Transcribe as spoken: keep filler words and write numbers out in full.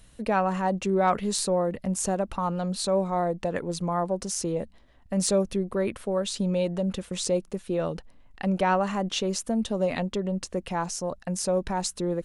Galahad drew out his sword and set upon them so hard that it was marvel to see it, and so through great force he made them to forsake the field. And Galahad chased them till they entered into the castle, and so passed through the